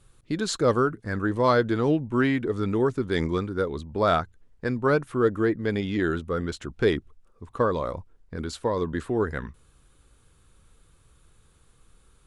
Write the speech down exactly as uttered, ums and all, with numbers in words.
He discovered and revived an old breed of the north of England that was black and bred for a great many years by Mister Pape of Carlisle and his father before him.